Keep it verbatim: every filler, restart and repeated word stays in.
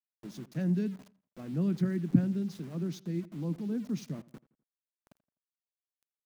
is attended by military dependents and other state and local infrastructure.